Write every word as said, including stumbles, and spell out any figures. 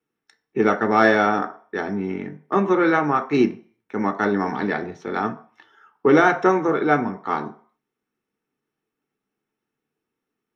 إلى قضايا يعني انظر إلى ما قيل كما قال الإمام علي عليه السلام، ولا تنظر إلى من قال.